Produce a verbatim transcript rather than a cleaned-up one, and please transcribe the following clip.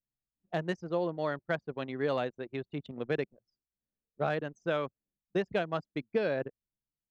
And this is all the more impressive when you realize that he was teaching Leviticus, right? And so this guy must be good.